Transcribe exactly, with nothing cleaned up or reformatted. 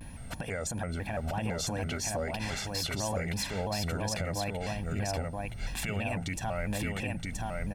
But, yeah, sometimes you're kind of mindlessly, just like, just like, scroll, scroll, scroll, kind of scrolling, or just kind of like feeling empty time, feeling empty time.